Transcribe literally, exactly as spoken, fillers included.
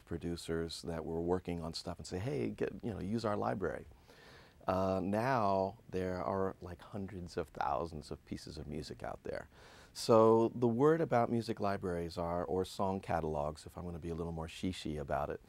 producers that were working on stuff and say, hey, get, you know, use our library. Uh, now there are like hundreds of thousands of pieces of music out there. So the word about music libraries are, or song catalogs, if I'm going to be a little more shishi about it,